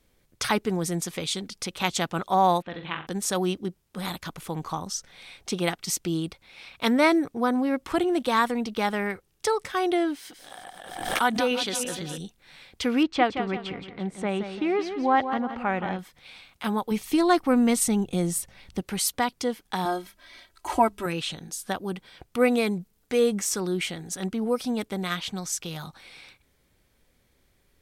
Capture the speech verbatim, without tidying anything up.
typing was insufficient to catch up on all that had happened. So we, we had a couple phone calls to get up to speed. And then when we were putting the gathering together, still kind of uh, audacious of me to reach out to Richard and say, here's what I'm a part of. And what we feel like we're missing is the perspective of corporations that would bring in big solutions and be working at the national scale.